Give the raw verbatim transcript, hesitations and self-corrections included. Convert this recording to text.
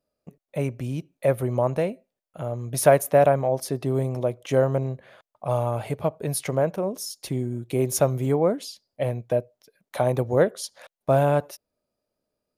a beat every Monday. Um, besides that, I'm also doing like German uh, hip hop instrumentals to gain some viewers, and that kind of works. But